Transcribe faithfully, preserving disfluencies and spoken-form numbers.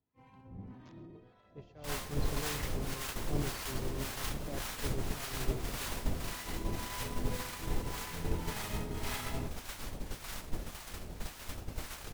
The shower consolation honestly back to the